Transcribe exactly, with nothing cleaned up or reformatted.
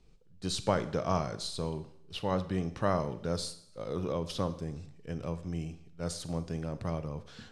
despite the odds. So as far as being proud, that's uh, of something and of me. That's one thing I'm proud of.